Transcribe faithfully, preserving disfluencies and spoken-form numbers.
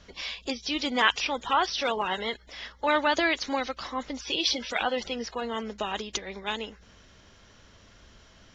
is due to natural posture alignment or whether it's more of a compensation for other things going on in the body during running.